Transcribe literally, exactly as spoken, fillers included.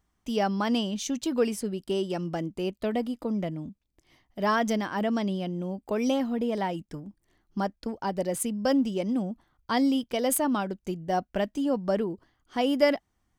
ವ್ಯಕ್ತಿಯ ಮನೆ ಶುಚಿಗೊಳಿಸುವಿಕೆ ಎಂಬಂತೆ ತೊಡಗಿಕೊಂಡನು. ರಾಜನ ಅರಮನೆಯನ್ನು ಕೊಳ್ಳೆ ಹೊಡೆಯಲಾಯಿತು, ಮತ್ತು ಅದರ ಸಿಬ್ಬಂದಿಯನ್ನು ಅಲ್ಲಿ ಕೆಲಸ ಮಾಡುತ್ತಿದ್ದ ಪ್ರತಿಯೊಬ್ಬರೂ ಹೈದರ್